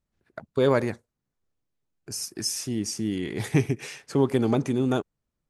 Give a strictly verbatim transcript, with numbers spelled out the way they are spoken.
Puede variar. S- Sí, sí, es como que no mantiene una,